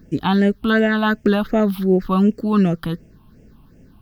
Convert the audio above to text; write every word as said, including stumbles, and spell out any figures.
Alẽkplɔla la kple eƒe avuwo ƒe ŋkuwo nɔ ke.